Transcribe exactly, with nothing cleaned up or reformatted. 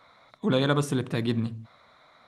قليلة بس اللي بتعجبني.